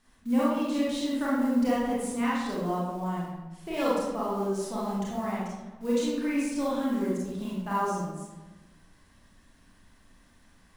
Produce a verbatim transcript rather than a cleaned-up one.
No Egyptian from whom death had snatched a loved one failed to follow the swelling torrent, which increased till hundreds became thousands.